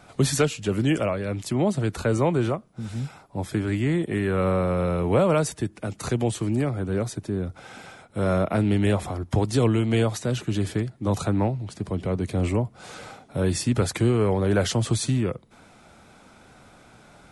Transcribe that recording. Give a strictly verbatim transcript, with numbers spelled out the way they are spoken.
Oui, c'est ça, je suis déjà venu. Alors, il y a un petit moment, ça fait treize ans déjà, mm-hmm. en février. Et euh, ouais, voilà, c'était un très bon souvenir. Et d'ailleurs, c'était euh, un de mes meilleurs, enfin, pour dire le meilleur stage que j'ai fait d'entraînement. Donc, c'était pour une période de quinze jours euh, ici, parce que euh, on a eu la chance aussi... Euh,